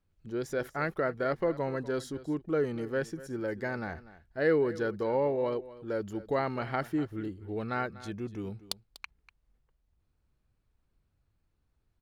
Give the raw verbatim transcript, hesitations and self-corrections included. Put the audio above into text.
Joseph Ankrah de eƒe gɔmedze suku kple university le Ghana eye wòdze dɔwɔwɔ le dukɔa me hafi ʋli ho na dziɖuɖu.